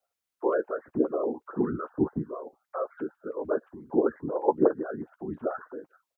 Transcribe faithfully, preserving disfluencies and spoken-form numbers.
Poeta śpiewał, król nasłuchiwał, a wszyscy obecni głośno objawiali swój zachwyt.